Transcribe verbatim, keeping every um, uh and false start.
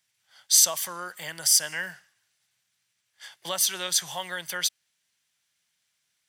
sufferer and a sinner. Blessed are those who hunger and thirst